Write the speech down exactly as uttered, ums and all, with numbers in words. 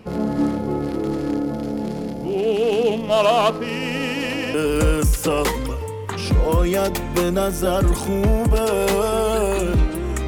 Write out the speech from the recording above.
شاید به نظر خوبه